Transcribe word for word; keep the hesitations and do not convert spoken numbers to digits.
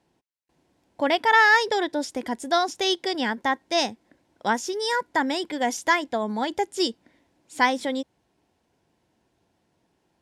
これからアイドルとして活動していくにあたって、わしに合ったメイクがしたいと思い立ち、最初に